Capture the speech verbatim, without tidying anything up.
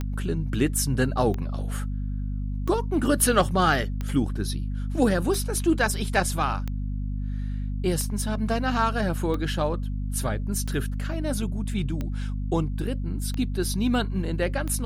dunklen, blitzenden Augen auf. »Gurkengrütze nochmal«, fluchte sie. »Woher wusstest du, dass ich das war?« »Erstens haben deine Haare hervorgeschaut, zweitens trifft keiner so gut wie du und drittens gibt es niemanden in der ganzen